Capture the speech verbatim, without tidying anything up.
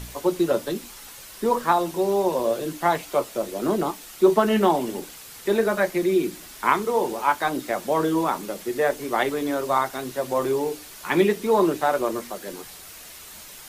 सबैतिर चाहिँ त्यो खालको इन्फ्रास्ट्रक्चर भनौँ न त्यो पनि नहुनु। त्यसले गर्दाखेरि हाम्रो आकांक्षा बढ्यो, हाम्रो विद्यार्थी भाइ बहिनीहरूको आकांक्षा बढ्यो, हामीले त्यो अनुसार गर्न सकेनौँ।